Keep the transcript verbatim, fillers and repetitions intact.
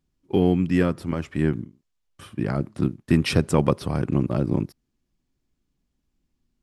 um dir zum Beispiel ja, d- den Chat sauber zu halten und all so.